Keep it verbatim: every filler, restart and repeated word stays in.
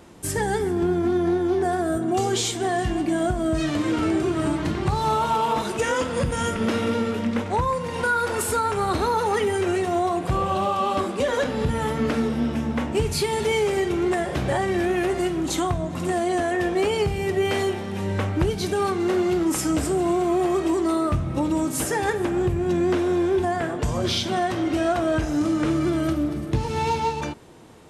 Sen de boş ver gönlüm, ah gönlüm, ondan sana hayır yok. Ah gönlüm, içerimde derdim çok, değer mi bir vicdansız uğruna? Unut sen de boş ver gönlüm.